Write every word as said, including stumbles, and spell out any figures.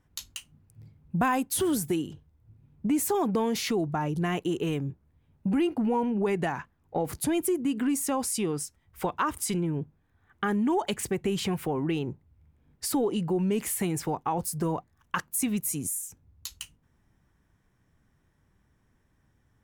By Tuesday, the sun don show by nine a m, bring warm weather of twenty degrees Celsius for afternoon and no expectation for rain, so e go make sense for outdoor activities.